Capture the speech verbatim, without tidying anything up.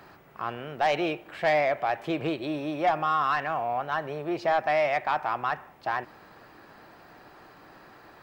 അന്തരീക്ഷേ പഥിഭിരീയമാനോ ന നിവിശതേ കഥമച്ചൻ